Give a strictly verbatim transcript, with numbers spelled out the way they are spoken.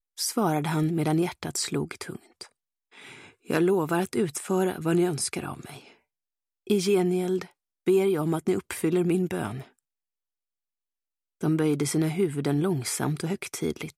svarade han medan hjärtat slog tungt. Jag lovar att utföra vad ni önskar av mig. I gengäld ber jag om att ni uppfyller min bön. De böjde sina huvuden långsamt och högtidligt